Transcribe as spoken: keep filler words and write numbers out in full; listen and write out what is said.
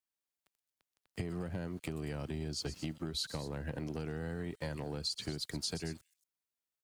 Avraham Gileadi is a Hebrew scholar and literary analyst who is considered